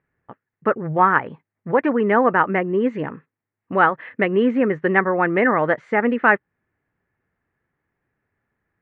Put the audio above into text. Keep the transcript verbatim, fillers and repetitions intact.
But why? What do we know about magnesium? Well, magnesium is the number one mineral that seventy-five